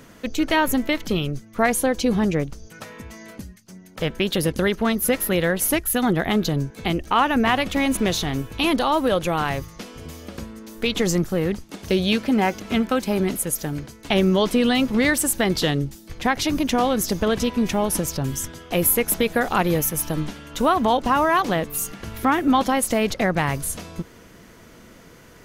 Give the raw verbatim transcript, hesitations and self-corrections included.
The two thousand fifteen Chrysler two hundred. It features a three point six liter six-cylinder engine, an automatic transmission, and all-wheel drive. Features include the Uconnect infotainment system, a multi-link rear suspension, traction control and stability control systems, a six-speaker audio system, twelve volt power outlets, front multi-stage airbags,